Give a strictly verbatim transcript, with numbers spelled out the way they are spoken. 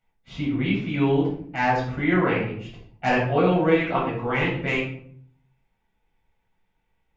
She refueled, as prearranged, at an oil rig on the Grand Bank